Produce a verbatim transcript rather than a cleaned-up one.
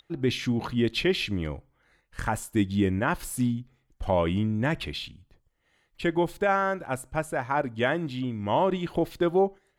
به شوخی چشمی و خستگی نفسی پایین نکشید که گفتند از پس هر گنجی ماری خفته و